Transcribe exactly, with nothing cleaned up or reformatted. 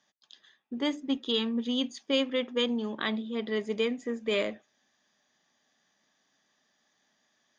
This became Reed's favorite venue and he had residences there.